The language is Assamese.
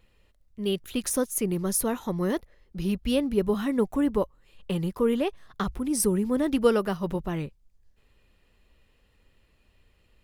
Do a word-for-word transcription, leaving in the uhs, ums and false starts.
নেটফ্লিক্সত চিনেমা চোৱাৰ সময়ত ভি পি এন ব্যৱহাৰ নকৰিব। এনে কৰিলে আপুনি জৰিমনা দিব লগা হ'ব পাৰে।